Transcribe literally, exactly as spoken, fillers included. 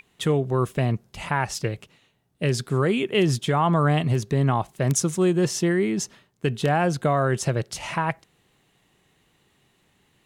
were fantastic. As great as Ja Morant has been offensively this series, the Jazz guards have attacked